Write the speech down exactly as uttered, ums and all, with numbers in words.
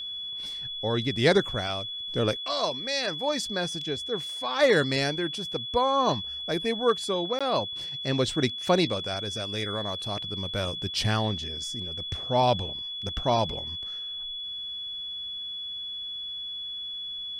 Or you get the other crowd. They're like, oh, man, voice messages, they're fire, man. They're just a bomb. Like, they work so well. And what's really funny about that is that later on I'll talk to them about the challenges, you know, the problem, the problem